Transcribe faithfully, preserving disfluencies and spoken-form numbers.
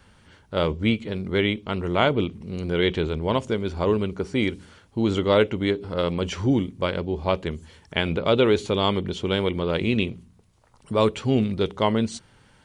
uh, weak and very unreliable narrators. And one of them is Harun bin Kathir, who is regarded to be uh, majhul by Abu Hatim. And the other is Salam ibn Sulaym al-Madaini, about whom the comments